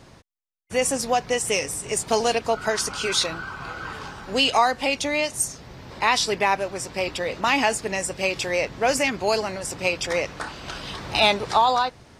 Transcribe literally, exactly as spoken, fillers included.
This is what this is, is political persecution. We are patriots. Ashley Babbitt was a patriot. My husband is a patriot. Roseanne Boylan was a patriot. And all I...